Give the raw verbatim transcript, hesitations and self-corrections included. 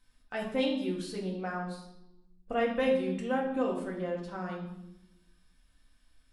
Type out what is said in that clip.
I thank you, Singing Mouse, but I beg you do not go for yet a time.